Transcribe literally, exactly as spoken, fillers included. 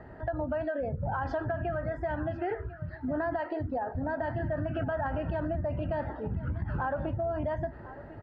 Mobile और आशंका की वजह से हमने फिर गुना दाखिल किया। गुना दाखिल करने के बाद आगे की हमने तहकीकात की। आरोपी को हिरासत